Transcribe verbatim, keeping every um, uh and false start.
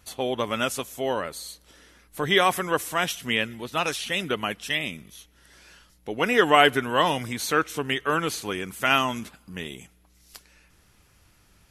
Hold of Onesiphorus, for he often refreshed me and was not ashamed of my chains. But when he arrived in Rome, he searched for me earnestly and found me.